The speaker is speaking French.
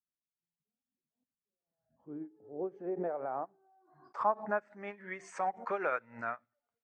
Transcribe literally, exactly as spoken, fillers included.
Rue Roger Merlin, trente-neuf mille huit cents Colonne